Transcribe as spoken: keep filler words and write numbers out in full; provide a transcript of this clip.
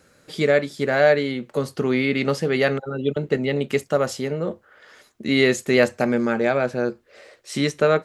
girar y girar y construir y no se veía nada, yo no entendía ni qué estaba haciendo y este, y hasta me mareaba, o sea, sí estaba